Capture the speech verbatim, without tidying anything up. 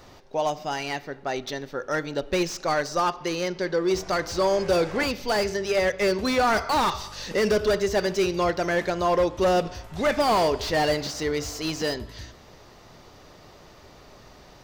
Qualifying effort by Jennifer Irving. The pace cars off. They enter the restart zone. The green flags in the air, and we are off in the twenty seventeen North American Auto Club Grippo Challenge Series season.